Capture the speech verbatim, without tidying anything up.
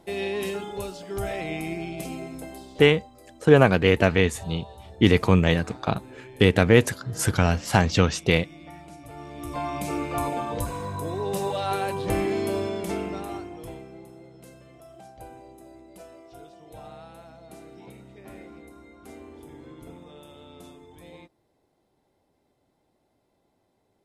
で、それをなんかデータベースに入れ込んだりだとか、データベースから参照して、